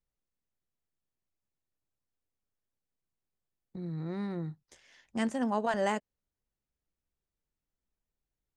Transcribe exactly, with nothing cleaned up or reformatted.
อืมงั้นแสดงว่าวันแรก